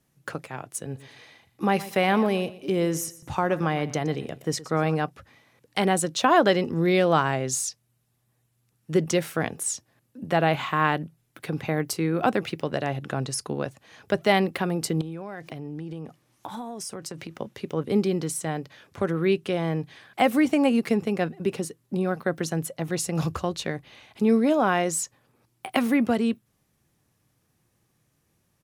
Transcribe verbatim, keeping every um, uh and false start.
cookouts. And my family is part of my identity of this growing up. And as a child, I didn't realize the difference that I had compared to other people that I had gone to school with. But then coming to New York and meeting all sorts of people, people of Indian descent, Puerto Rican, everything that you can think of, because New York represents every single culture. And you realize everybody